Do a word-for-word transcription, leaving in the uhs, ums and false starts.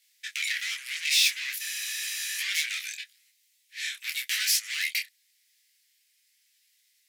You're not really sure if it's a version of it. When you press like,